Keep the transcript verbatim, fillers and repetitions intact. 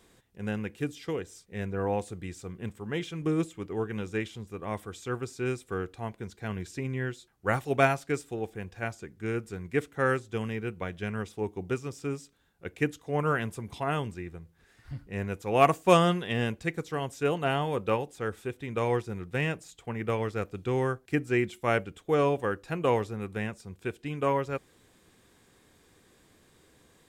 and then the Kids' Choice. And there will also be some information booths with organizations that offer services for Tompkins County seniors, raffle baskets full of fantastic goods and gift cards donated by generous local businesses, a kids' corner, and some clowns even. And it's a lot of fun, and tickets are on sale now. Adults are fifteen dollars in advance, twenty dollars at the door. Kids age five to twelve are ten dollars in advance and fifteen dollars at